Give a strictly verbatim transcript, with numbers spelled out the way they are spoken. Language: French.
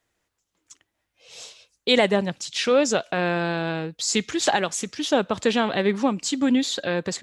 Et la dernière petite chose, euh, c'est plus, alors c'est plus euh, partager avec vous un petit bonus, euh, parce que